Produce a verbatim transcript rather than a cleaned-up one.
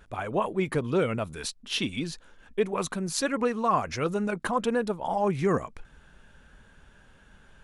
By what we could learn of this cheese, it was considerably larger than the continent of all Europe.